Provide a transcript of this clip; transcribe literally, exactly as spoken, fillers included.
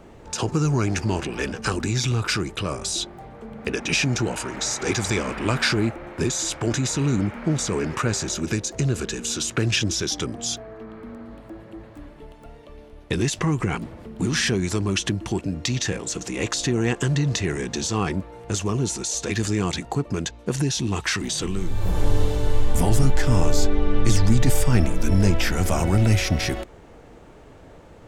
top-of-the-range model in Audi's luxury class. In addition to offering state-of-the-art luxury, this sporty saloon also impresses with its innovative suspension systems. In this program, we'll show you the most important details of the exterior and interior design, as well as the state-of-the-art equipment of this luxury saloon. Volvo Cars is redefining the nature of our relationship.